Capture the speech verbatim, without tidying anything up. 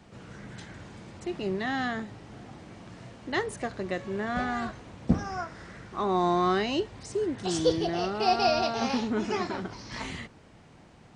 Sige na. Dance ka kagat na. Oy, sige na.